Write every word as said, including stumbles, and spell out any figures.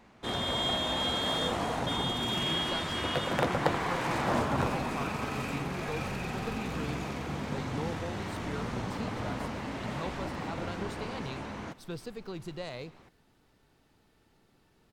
Specifically today,